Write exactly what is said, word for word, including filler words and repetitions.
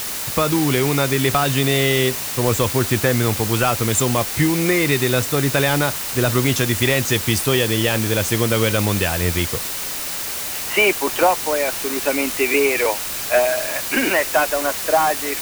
Padule, una delle pagine, come so, forse il termine è un po' usato, ma insomma più nere della storia italiana, della provincia di Firenze e Pistoia degli anni della seconda guerra mondiale, Enrico. Sì, purtroppo è assolutamente vero, eh, è stata una strage